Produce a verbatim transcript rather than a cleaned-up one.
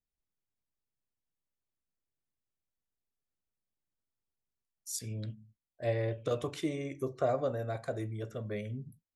Sim. É, tanto que eu tava, né, na academia também.